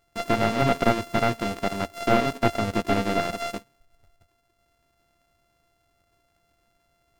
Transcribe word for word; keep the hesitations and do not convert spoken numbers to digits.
che vengono proliferate informazioni e compiti diversi.